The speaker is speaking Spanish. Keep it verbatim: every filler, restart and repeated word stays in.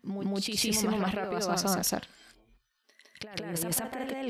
muchísimo, muchísimo más rápido vas a avanzar. Claro, y esa parte del